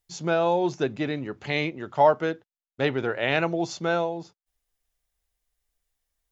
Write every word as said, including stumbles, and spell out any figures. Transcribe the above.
smells that get in your paint, your carpet. Maybe they're animal smells.